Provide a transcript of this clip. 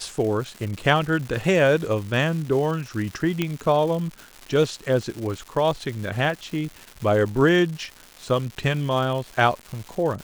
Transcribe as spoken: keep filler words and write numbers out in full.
force encountered the head of Van Dorn's retreating column just as it was crossing the Hatchie by a bridge some ten miles out from Corinth.